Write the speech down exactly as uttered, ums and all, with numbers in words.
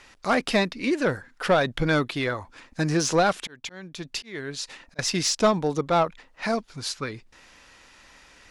"I can't either," cried Pinocchio, and his laughter turned to tears as he stumbled about helplessly.